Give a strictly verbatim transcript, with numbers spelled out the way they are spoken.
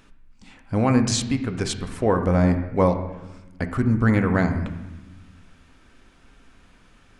I wanted to speak of this before, but I, well, I couldn't bring it around.